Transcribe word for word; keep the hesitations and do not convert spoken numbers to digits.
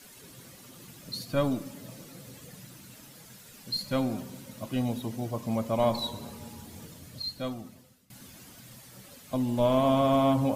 استووا استووا أقيموا صفوفكم وتراصوا استووا. الله